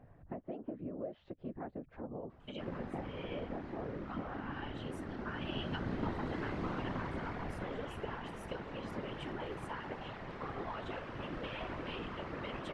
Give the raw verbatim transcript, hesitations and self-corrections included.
I think if you wish to keep out of trouble, you could say, uh, she's I